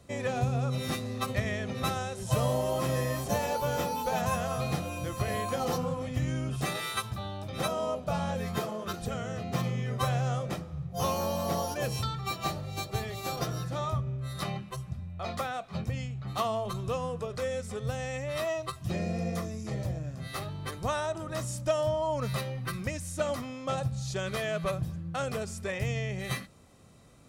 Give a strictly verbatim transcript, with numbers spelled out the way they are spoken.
up, and my soul is heaven bound. There ain't no use, nobody gonna turn me around. Oh, listen, they gonna talk about me all over this land. Yeah, yeah. And why do they stone me so much? I never understand.